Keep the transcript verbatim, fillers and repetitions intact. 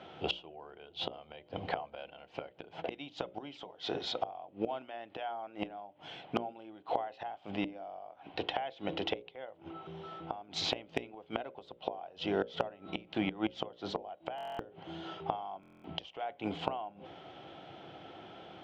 the sewer is, uh, make them combat ineffective. It eats up resources. Uh, one man down, you know, normally requires half of the uh, detachment to take care of them. Um, it's the same thing with medical supplies. You're starting to eat through your resources a lot faster, um, distracting from